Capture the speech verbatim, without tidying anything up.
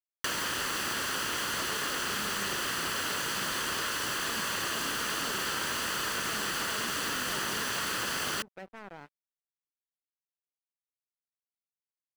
Rhywbeth arall.